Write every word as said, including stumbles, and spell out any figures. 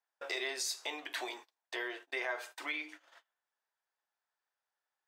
It is in between. There, they have three